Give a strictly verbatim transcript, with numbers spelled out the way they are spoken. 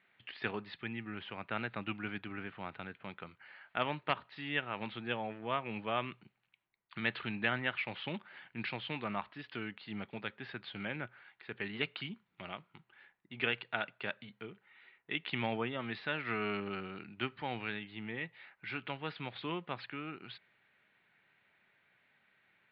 Tout est redisponible sur internet, hein, w w w point internet point com. Avant de partir, avant de se dire au revoir, on va mettre une dernière chanson, une chanson d'un artiste qui m'a contacté cette semaine, qui s'appelle Yaki, voilà, Y A K I E, et qui m'a envoyé un message, euh, deux points ouvrez les guillemets, je t'envoie ce morceau parce que